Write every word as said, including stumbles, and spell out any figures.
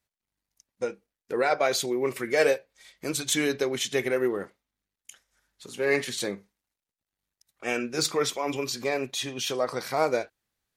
But the rabbi, so we wouldn't forget it, instituted that we should take it everywhere. So it's very interesting. And this corresponds once again to Shalach Lecha, that